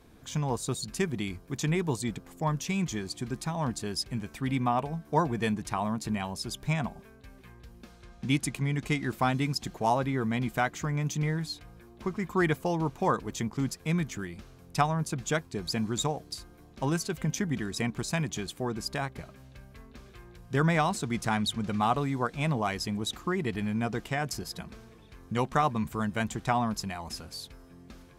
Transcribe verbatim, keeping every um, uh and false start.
functional associativity, which enables you to perform changes to the tolerances in the three D model or within the tolerance analysis panel. Need to communicate your findings to quality or manufacturing engineers? Quickly create a full report which includes imagery, tolerance objectives and results, a list of contributors and percentages for the stack-up. There may also be times when the model you are analyzing was created in another C A D system. No problem for inventor tolerance analysis.